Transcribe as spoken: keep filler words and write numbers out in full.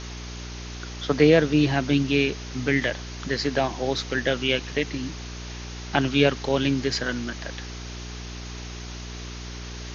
So there we having a builder. This is the host builder we are creating, and we are calling this run method.